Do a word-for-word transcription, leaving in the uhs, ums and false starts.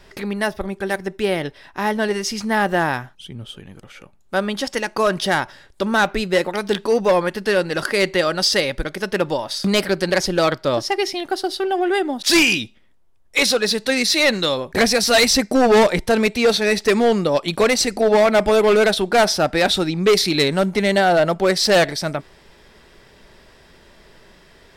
Discriminás por mi color de piel. A él no le decís nada. Si no soy negro yo. Va, me hinchaste la concha. Tomá, pibe, cortate el cubo, metete donde el ojete, o no sé, pero quédatelo vos. Negro tendrás el orto. O sea que sin el coso azul no volvemos. ¡Sí! Eso les estoy diciendo. Gracias a ese cubo están metidos en este mundo. Y con ese cubo van a poder volver a su casa. Pedazo de imbéciles. No entiende nada. No puede ser que Santa...